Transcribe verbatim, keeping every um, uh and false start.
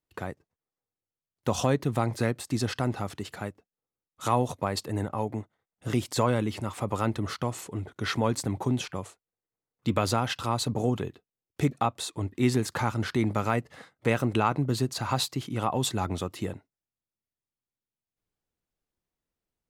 Doch heute wankt selbst diese Standhaftigkeit. Rauch beißt in den Augen, riecht säuerlich nach verbranntem Stoff und geschmolzenem Kunststoff. Die Basarstraße brodelt. Pick-ups und Eselskarren stehen bereit, während Ladenbesitzer hastig ihre Auslagen sortieren.